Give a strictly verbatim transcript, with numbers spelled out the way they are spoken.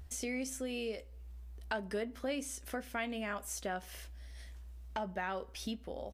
seriously a good place for finding out stuff about people.